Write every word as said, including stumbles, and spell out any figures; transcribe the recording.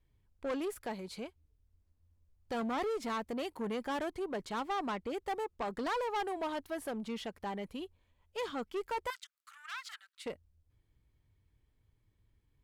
Police કહે છે, તમારી જાતને ગુનેગારોથી બચાવવા માટે તમે પગલાં લેવાનું મહત્વ સમજી શકતા નથી, એ હકીકત જ ઘૃણાજનક છે.